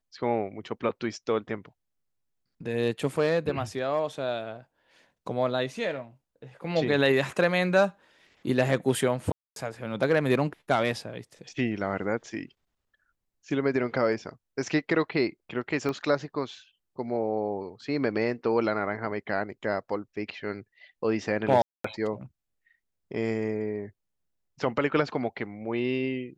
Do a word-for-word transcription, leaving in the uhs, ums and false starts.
Es como mucho plot twist todo el tiempo. De hecho, fue demasiado, o sea, como la hicieron. Es como que Sí, la idea es tremenda y la ejecución fue, o sea, se nota que le metieron cabeza, ¿viste? sí, la verdad, sí. Sí le metieron cabeza. Es que creo que, creo que esos clásicos como, sí, Memento, La Naranja Mecánica, Pulp Fiction, Odisea en el Po- espacio, eh, son películas como que muy,